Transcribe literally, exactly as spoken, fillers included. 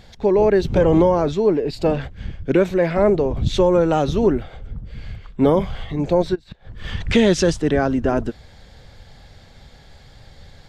colores pero no azul, está reflejando solo el azul, ¿no? Entonces, ¿qué es esta realidad?